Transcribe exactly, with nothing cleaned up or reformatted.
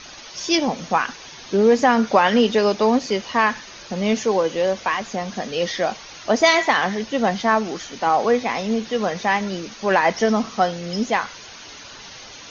系统化。比如说像管理这个东西，它肯定是我觉得罚钱肯定是。我现在想的是剧本杀五十刀，为啥？因为剧本杀你不来真的很影响。